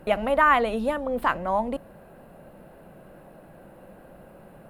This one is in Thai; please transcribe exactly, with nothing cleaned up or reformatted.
ยังไม่ได้เลยไอ้เหี้ยมึงสั่งน้องดิ